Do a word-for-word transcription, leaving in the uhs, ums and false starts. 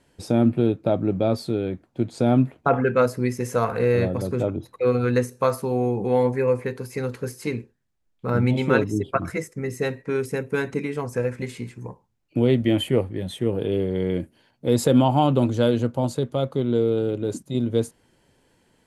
Simple, table basse, euh, toute simple. Table basse, oui, c'est ça. Et Voilà, parce la que je table. pense que l'espace où, où on vit reflète aussi notre style. Ben, Bien sûr, minimaliste, bien c'est pas sûr. triste, mais c'est un peu, c'est un peu intelligent, c'est réfléchi, tu vois. Oui, bien sûr, bien sûr. Et, et c'est marrant, donc j'a- je ne pensais pas que le, le style